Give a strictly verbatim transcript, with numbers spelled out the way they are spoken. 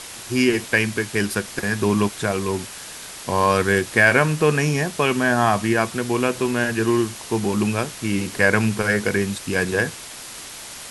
ही एक टाइम पे खेल सकते हैं, दो लोग चार लोग। और कैरम तो नहीं है, पर मैं, हाँ अभी आपने बोला तो मैं जरूर को बोलूंगा कि कैरम का एक अरेंज किया जाए।